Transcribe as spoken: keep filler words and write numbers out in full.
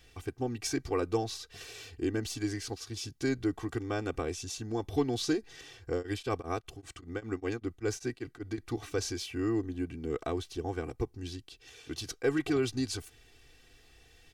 parfaitement mixé pour la danse. Et même si les excentricités de Crooked Man apparaissent ici moins prononcées, euh, Richard Barat trouve tout de même le moyen de placer quelques détours facétieux au milieu d'une house tirant vers la pop music. Le titre Every Killer Needs a